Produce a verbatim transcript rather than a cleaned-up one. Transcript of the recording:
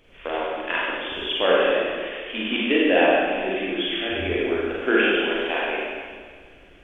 from Athens to Sparta. He, he did that because he was trying to get where the Persians were attacking.